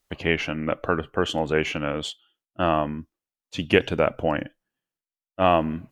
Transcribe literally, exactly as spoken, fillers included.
that personalization is um, to get to that point. Um,